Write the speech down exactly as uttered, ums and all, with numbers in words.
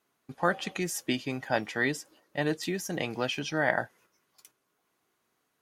in Portuguese-speaking countries, and its use in English is rare.